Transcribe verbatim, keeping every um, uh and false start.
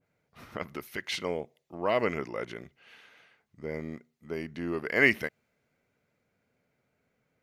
of the fictional Robin Hood legend than they do of anything